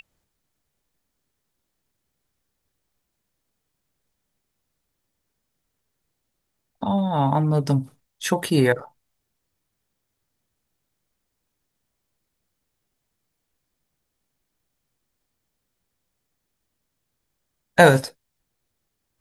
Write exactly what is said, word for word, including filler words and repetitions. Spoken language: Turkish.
Aa, anladım. Çok iyi ya. Evet.